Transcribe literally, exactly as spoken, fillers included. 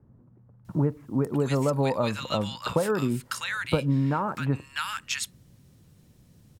with with, with, with a level, with, of, with a level of, clarity, of clarity, but not but just not just